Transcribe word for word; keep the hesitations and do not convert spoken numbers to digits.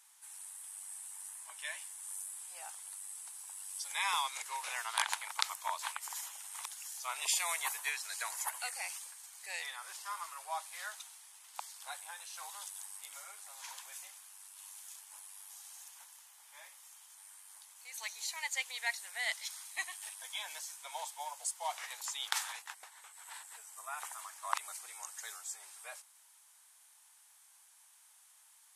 Okay? Yeah. So now I'm going to go over there and I'm actually going to put my paws on you. So I'm just showing you the do's and the don'ts right here. Okay, good. Okay, now this time I'm going to walk here, right behind his shoulder. He moves, I'm going to move with him. Okay? He's like, he's trying to take me back to the vet. Again, this is the most vulnerable spot you're going to see him, right? Because the last time I caught him, I put him on a trailer and sent him to the vet.